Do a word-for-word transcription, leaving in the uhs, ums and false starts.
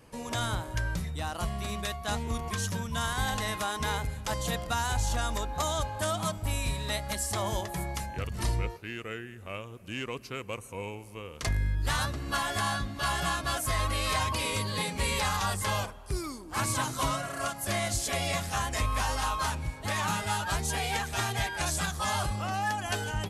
ירדתי בטעות בשכונה לבנה עד שבא שם עוד אוטו אותי לאסוף. ירדו מחירי הדירות שברחוב. למה, למה, למה זה מי יגיד לי מי יעזור? השחור רוצה שיחנק הלבן והלבן שיחנק השחור.